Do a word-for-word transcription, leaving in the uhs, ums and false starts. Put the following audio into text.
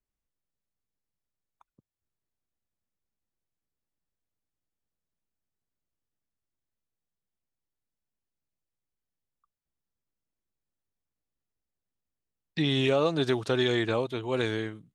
¿Y a dónde te gustaría ir? ¿A otros lugares de,